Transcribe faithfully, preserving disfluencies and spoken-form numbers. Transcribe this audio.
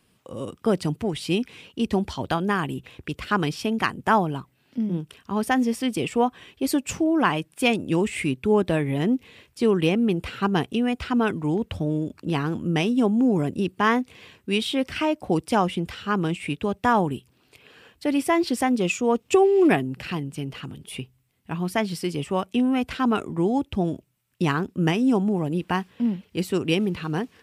呃各种步行，一同跑到那里，比他们先赶到了。嗯，然后三十四节说，耶稣出来见有许多的人，就怜悯他们，因为他们如同羊没有牧人一般，于是开口教训他们许多道理。这里三十三节说，众人看见他们去。然后三十四节说，因为他们如同羊没有牧人一般，嗯，耶稣怜悯他们，